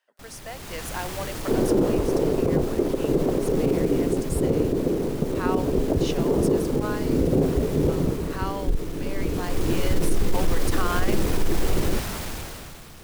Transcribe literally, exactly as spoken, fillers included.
Perspectives. I wanted for us please to hear what King Spare has to say, how he chose his wife, um, how married life is over time.